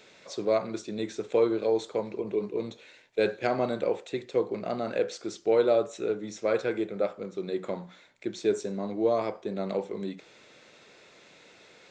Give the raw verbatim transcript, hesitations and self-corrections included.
zu warten, bis die nächste Folge rauskommt und, und, und. Werde permanent auf TikTok und anderen Apps gespoilert, äh, wie es weitergeht und dachte mir so, nee, komm, gib's jetzt den Mann Ruhe, hab den dann auf irgendwie